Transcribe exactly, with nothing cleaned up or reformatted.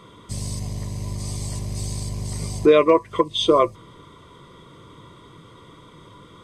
They are not concerned.